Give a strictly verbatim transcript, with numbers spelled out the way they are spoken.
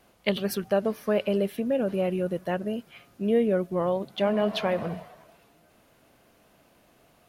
El resultado fue el efímero diario de tarde "New York World Journal Tribune".